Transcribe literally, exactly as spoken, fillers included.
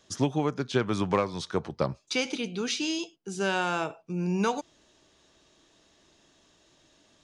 слуховете, че е безобразно скъпо там. Четири души за много